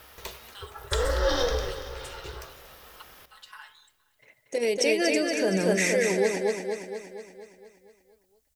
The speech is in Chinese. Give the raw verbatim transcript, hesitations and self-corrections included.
对，这个就可能是我我我我我。